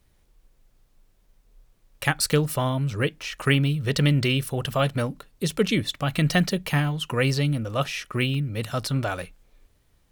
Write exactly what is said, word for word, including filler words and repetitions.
Catskill Farms' rich, creamy, vitamin D fortified milk is produced by contented cows grazing in the lush, green mid-Hudson Valley.